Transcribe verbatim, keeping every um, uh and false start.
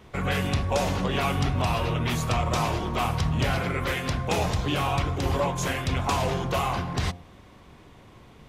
Järven pohjan malmista rauta, järven pohjaan uroksen hauta.